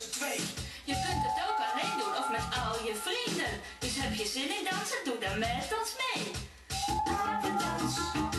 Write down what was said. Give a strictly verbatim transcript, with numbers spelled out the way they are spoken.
Je kunt het ook alleen doen of met al je vrienden. Dus heb je zin in dansen, doe dan met ons mee.